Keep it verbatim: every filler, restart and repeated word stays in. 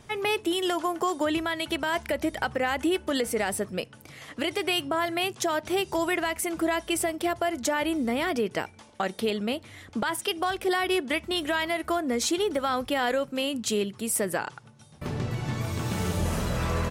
में तीन लोगों को गोली मारने के बाद कथित अपराधी पुलिस हिरासत में। वृद्ध देखभाल में चौथे कोविड वैक्सीन खुराक की संख्या पर जारी नया डेटा। और खेल में बास्केटबॉल खिलाड़ी ब्रिटनी ग्राइनर को नशीली दवाओं के आरोप में जेल की सजा।